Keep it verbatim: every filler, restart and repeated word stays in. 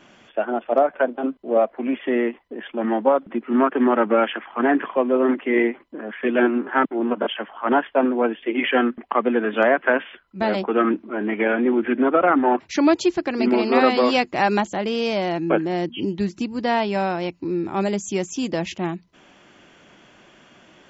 صحنه فرار کردن و پلیس اسلام آباد دیپلمات ما را به شفاخانه انتقال دادن که فعلا هم اونها در شفاخانه هستن و صحیشان قابل رضایت است. بله. کدام نگرانی وجود نداره. اما شما چی فکر میکنید؟ با... یک مسئله دزدی بوده یا یک عامل سیاسی داشته؟